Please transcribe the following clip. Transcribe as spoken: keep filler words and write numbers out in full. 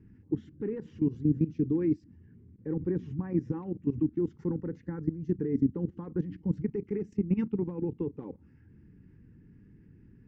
os preços em vinte e dois eram preços mais altos do que os que foram praticados em vinte e três. Então, o fato da gente conseguir ter crescimento no valor total